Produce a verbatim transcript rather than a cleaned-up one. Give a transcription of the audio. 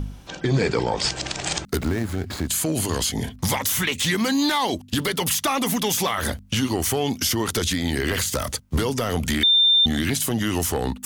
in Nederland. Het leven zit vol verrassingen. Wat flik je me nou? Je bent op staande voet ontslagen. Eurofoon zorgt dat je in je recht staat. Bel daarom direct een jurist van Eurofoon